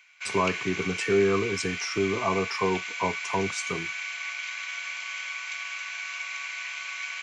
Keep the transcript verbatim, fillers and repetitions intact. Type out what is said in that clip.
Most likely the material is a true allotrope of tungsten.